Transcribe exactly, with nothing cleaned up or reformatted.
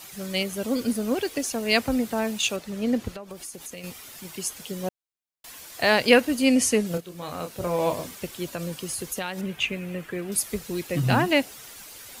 в неї зануритися, але я пам'ятаю, що от мені не подобався цей якийсь такий народ. Я тоді не сильно думала про такі там якісь соціальні чинники успіху і так uh-huh. далі.